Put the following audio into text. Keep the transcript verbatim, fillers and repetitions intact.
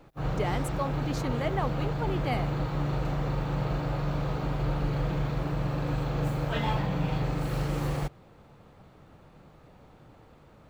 Dance காம்படிஷன்ல நான் win பண்ணிட்டேன்.